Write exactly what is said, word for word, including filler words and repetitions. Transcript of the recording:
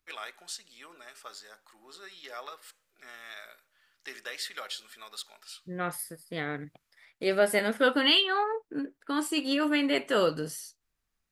foi lá e conseguiu, né, fazer a cruza, e ela é, teve dez filhotes no final das contas. Nossa Senhora. E você não ficou com nenhum, conseguiu vender todos.